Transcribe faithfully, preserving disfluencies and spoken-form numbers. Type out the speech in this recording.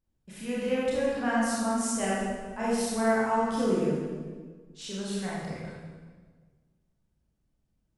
If you dare to advance one step, I swear I'll kill you. She was frantic.